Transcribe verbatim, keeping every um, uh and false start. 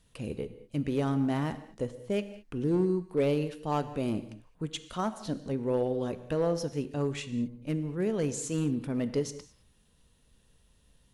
and beyond that, the thick blue-gray fog bank, which constantly roll like billows of the ocean and really seem from a distance